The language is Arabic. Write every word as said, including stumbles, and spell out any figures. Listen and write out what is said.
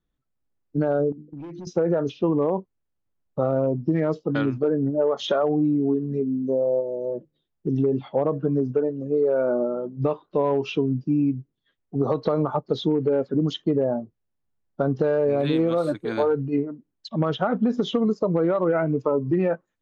انا جيت لسه راجع من الشغل اهو. فالدنيا اصلا حلو. بالنسبه لي ان هي وحشه قوي، وان ال- ال- الحوارات بالنسبه لي ان هي ضغطه وشغل جديد، وبيحطوا علينا محطه سوداء، فدي مشكله يعني. فانت يعني ليه ايه بس رايك في كده؟ الحوارات دي؟ مش عارف، لسه الشغل لسه مغيره يعني، فالدنيا